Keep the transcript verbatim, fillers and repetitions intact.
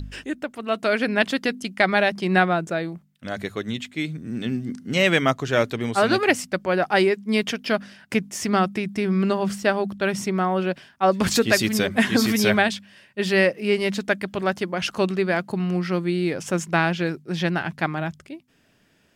Je to podľa toho, že na čo ťa tí kamaráti navádzajú. Nejaké chodničky? N- neviem, akože, ale to by musel... Ale dobre si to povedal. A je niečo, čo, keď si mal ty, ty mnoho vzťahov, ktoré si mal, že, alebo čo tisíce, tak vním, vnímaš, že je niečo také podľa teba škodlivé, ako mužovi sa zdá, že žena a kamarátky?